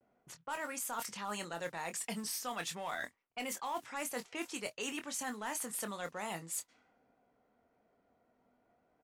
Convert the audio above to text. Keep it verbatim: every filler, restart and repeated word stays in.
buttery soft Italian leather bags, and so much more. And is all priced at fifty to eighty percent less than similar brands.